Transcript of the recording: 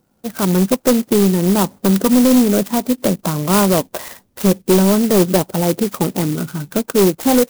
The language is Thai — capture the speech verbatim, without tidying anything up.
ใช่ค่ะ มันก็เป็นฟีลนั้นแบบ มันก็ไม่ได้มีรสชาติที่แตกต่างว่าแบบเผ็ด ร้อน หรือแบบอะไรที่ของแอมอะค่ะ ก็คือแค่รส